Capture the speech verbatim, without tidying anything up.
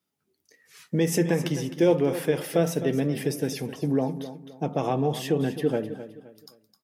Mais cet inquisiteur doit faire face à des manifestations troublantes, apparemment surnaturelles.